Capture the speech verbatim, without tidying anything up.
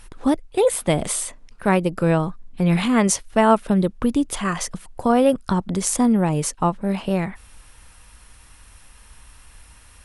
"What is this?" cried the girl, and her hands fell from the pretty task of coiling up the sunrise of her hair.